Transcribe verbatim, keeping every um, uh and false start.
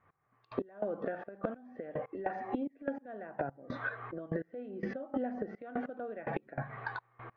La otra fue conocer las Islas Galápagos, donde se hizo la sesión fotográfica.